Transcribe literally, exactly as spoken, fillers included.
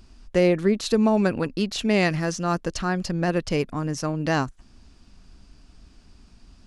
They had reached a moment when each man has not the time to meditate on his own death.